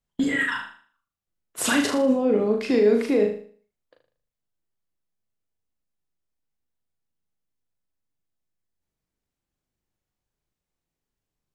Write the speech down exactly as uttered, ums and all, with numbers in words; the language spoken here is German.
Ja, zweitausend Euro, okay, okay.